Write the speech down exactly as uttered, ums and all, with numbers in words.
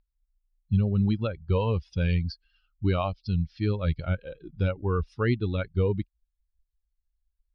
You know, when we let go of things, we often feel like I, that we're afraid to let go because